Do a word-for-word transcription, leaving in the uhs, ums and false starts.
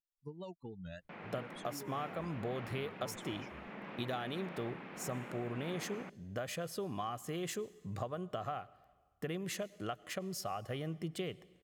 तत् अस्माकं बोधे अस्ति। इदानीं तु सम्पूर्णेषु दशसु मासेषु भवन्तः त्रिंशत् लक्षं साधयन्ति चेत्